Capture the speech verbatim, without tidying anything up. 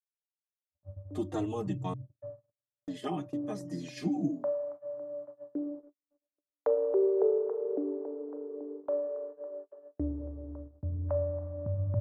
totalement dépendant des gens qui passent des jours